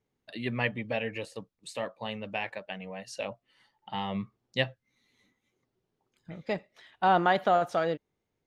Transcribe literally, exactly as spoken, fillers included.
it might be better just to start playing the backup anyway. So, um, yeah. Okay. Uh, my thoughts are that